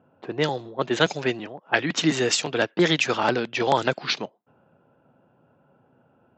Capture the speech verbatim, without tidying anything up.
De néanmoins des inconvénients à l'utilisation de la péridurale durant un accouchement.